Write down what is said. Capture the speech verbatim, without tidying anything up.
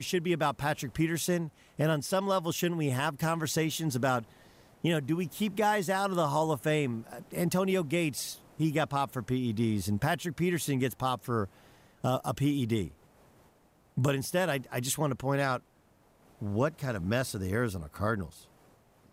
should be about Patrick Peterson. And on some level, shouldn't we have conversations about, you know, do we keep guys out of the Hall of Fame? Antonio Gates, he got popped for P E Ds, and Patrick Peterson gets popped for uh, a P E D. But instead, I, I just want to point out, what kind of mess are the Arizona Cardinals?